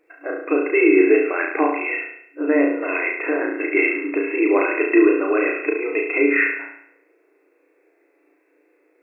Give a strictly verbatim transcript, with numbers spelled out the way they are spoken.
and put these in my pocket. Then I turned again to see what I could do in the way of communication.